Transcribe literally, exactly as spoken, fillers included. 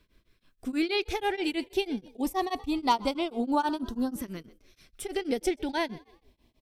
구일일 테러를 일으킨 오사마 빈 라덴을 옹호하는 동영상은 최근 며칠 동안